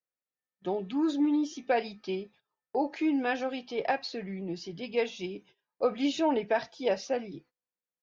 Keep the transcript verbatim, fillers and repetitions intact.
Dans douze municipalités, aucune majorité absolue ne s'est dégagée, obligeant les partis à s'allier.